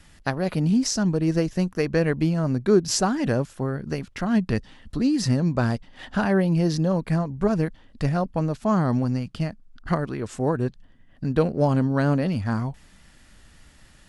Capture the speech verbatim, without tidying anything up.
I reckon he's somebody they think they better be on the good side of, for they've tried to please him by hiring his no-account brother to help on the farm when they can't hardly afford it, and don't want him round anyhow.